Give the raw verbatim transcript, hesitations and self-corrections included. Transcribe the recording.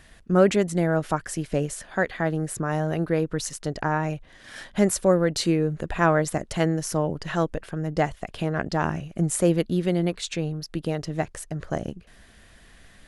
Modred's narrow, foxy face, heart-hiding smile, and gray, persistent eye. Henceforward, too, the powers that tend the soul to help it from the death that cannot die, and save it even in extremes, began to vex and plague.